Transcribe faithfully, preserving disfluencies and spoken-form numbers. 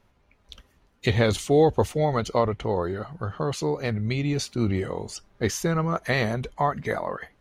It has four performance auditoria, rehearsal and media studios, a cinema and art gallery.